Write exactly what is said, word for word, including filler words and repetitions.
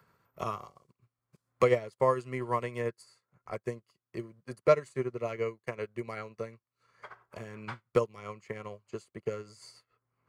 Um, but yeah, as far as me running it, I think it, it's better suited that I go kind of do my own thing and build my own channel, just because